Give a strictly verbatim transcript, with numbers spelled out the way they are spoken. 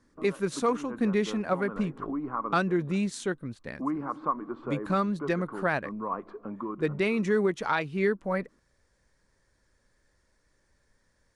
If the social condition of a people under these circumstances becomes democratic, the danger which I here point